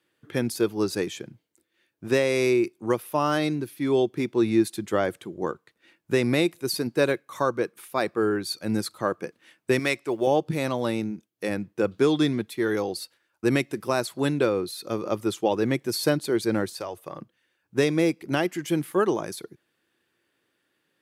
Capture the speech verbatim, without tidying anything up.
European civilization. They refine the fuel people use to drive to work. They make the synthetic carpet fibers in this carpet. They make the wall paneling and the building materials. They make the glass windows of, of this wall. They make the sensors in our cell phone. They make nitrogen fertilizer.